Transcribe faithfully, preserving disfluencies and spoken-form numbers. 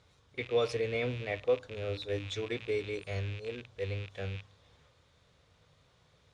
It was renamed Network News with Judy Bailey and Neil Billington.